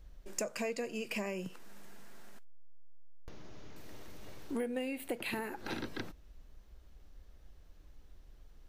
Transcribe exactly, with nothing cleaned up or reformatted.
dot co dot U K. Remove the cap.